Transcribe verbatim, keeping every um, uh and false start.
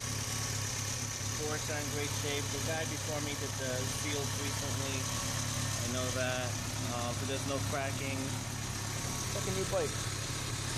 Forks are in great shape. The guy before me did the seals recently. I know that. Uh, but there's no cracking. Like a new bike.